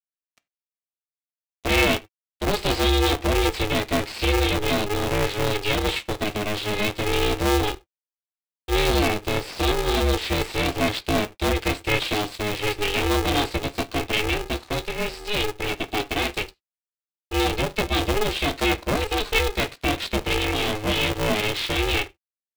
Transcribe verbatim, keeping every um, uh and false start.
Эй, просто звоню напомнить тебе, как сильно люблю одну рыжую девочку, которая живет у меня дома. Милая, ты самое лучшее светлое, что я только встречал в своей жизни. Я могу рассыпаться в комплиментах хоть весь день на это потратить. Но вдруг ты подумаешь, я какой-то хрюпик, так что принимаю волевое решение